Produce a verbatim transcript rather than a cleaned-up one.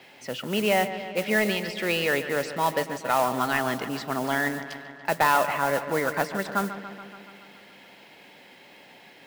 social media. If you're in the industry or if you're a small business at all on Long Island and you just want to learn about how to, where your customers come